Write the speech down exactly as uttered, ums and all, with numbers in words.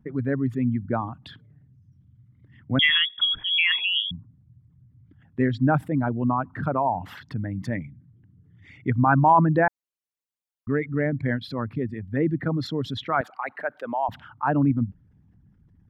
it with everything you've got. When there's nothing I will not cut off to maintain. If my mom and dad, great grandparents to our kids, if they become a source of strife, I cut them off. I don't even